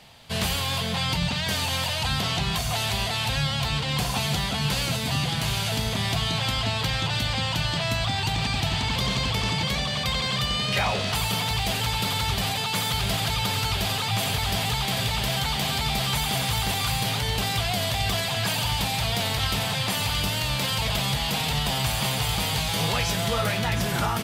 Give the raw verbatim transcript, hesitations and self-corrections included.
Blurry nights and hung